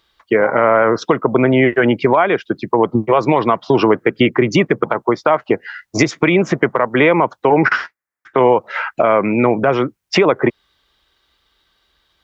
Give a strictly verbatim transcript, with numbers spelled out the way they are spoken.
сколько бы на нее ни кивали, что типа вот невозможно обслуживать такие кредиты по такой ставке. Здесь, в принципе, проблема в том, что ну, даже тело кредита